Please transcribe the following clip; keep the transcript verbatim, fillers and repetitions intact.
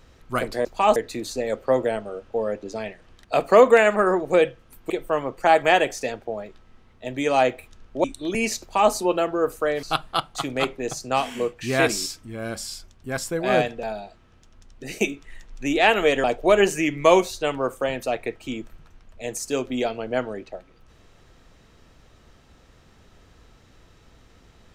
right. compared to, say, a programmer or a designer. A programmer would look at it from a pragmatic standpoint and be like, what least possible number of frames to make this not look yes, shitty? Yes, yes, yes, they would. And uh, the, the animator, like, what is the most number of frames I could keep and still be on my memory target?